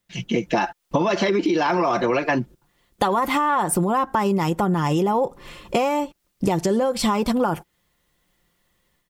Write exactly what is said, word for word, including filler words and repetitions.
เกะกะผมว่าใช้วิธีล้างหลอดเอาแล้วกันแต่ว่าถ้าสมมติว่าไปไหนต่อไหนแล้วเอ๊ะอยากจะเลิกใช้ทั้งหลอด